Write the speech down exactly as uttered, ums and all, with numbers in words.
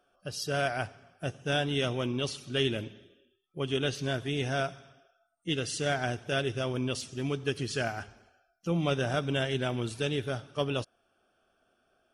الساعة الثانية والنصف ليلا، وجلسنا فيها إلى الساعة الثالثة والنصف لمدة ساعة، ثم ذهبنا إلى مزدلفة قبل